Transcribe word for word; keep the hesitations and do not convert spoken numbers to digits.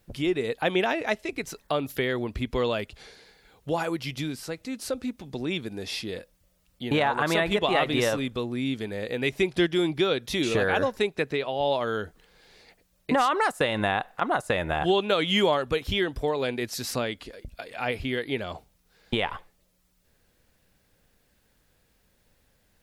get it. I mean, I, I think it's unfair when people are like, why would you do this? It's like, dude, some people believe in this shit. You know? Yeah, like I mean, some I people get the obviously idea. believe in it, and they think they're doing good, too. Sure. Like, I don't think that they all are... It's, no, I'm not saying that. I'm not saying that. Well, no, you aren't. But here in Portland, it's just like, I, I hear, you know. Yeah.